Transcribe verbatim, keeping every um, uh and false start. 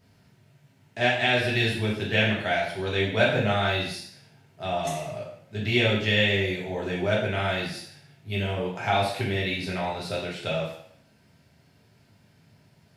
as it is with the Democrats, where they weaponize uh, the D O J, or they weaponize, you know, House committees and all this other stuff.